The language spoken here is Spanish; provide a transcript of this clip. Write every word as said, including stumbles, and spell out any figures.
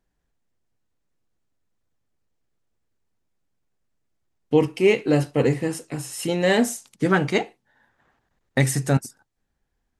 ¿Por qué las parejas asesinas llevan qué? Existencia.